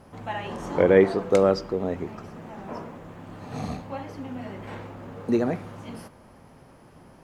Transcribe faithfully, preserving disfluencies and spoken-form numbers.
Paraíso. Paraíso, Tabasco, México. ¿Cuál es su número de teléfono? Dígame.